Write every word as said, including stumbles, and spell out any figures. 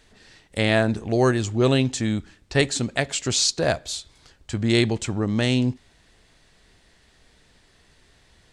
And Lord is willing to take some extra steps to be able to remain